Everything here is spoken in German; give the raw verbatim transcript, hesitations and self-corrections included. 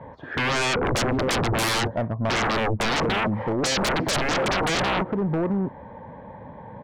Einfach mal für den Boden. Für den Boden